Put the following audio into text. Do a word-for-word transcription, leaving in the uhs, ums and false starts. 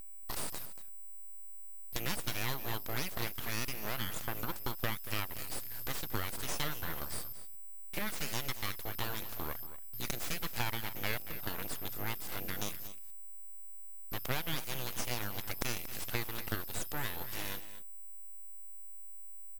In this video, we'll brief on creating runners for multiple block cavities. This applies to cell models. Here's the end effect we're going for. You can see the pattern of layered components with ribs underneath. The primary inlet here with the gate is driven into the sprawl, and